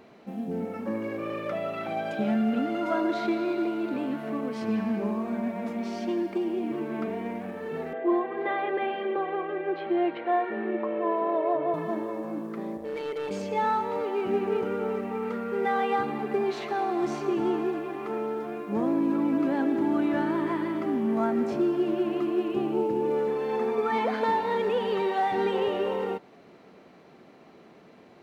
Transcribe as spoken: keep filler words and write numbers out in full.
甜蜜往事历历浮现我心底，无奈美梦却成空。你的笑语那样的熟悉，我永远不愿忘记。为何你远离？